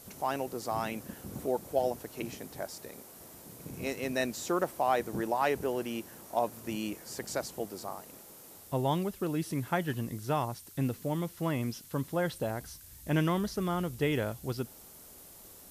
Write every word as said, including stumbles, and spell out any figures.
final design for qualification testing, and, and then certify the reliability of the successful design. Along with releasing hydrogen exhaust in the form of flames from flare stacks, an enormous amount of data was obtained